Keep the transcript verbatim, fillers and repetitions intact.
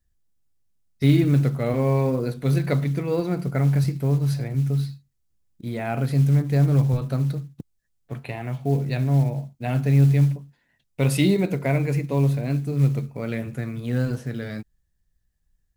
Sí, me tocó, después del capítulo dos me tocaron casi todos los eventos y ya recientemente ya no lo juego tanto porque ya no juego, ya no, ya no he tenido tiempo. Pero sí, me tocaron casi todos los eventos, me tocó el evento de Midas, el evento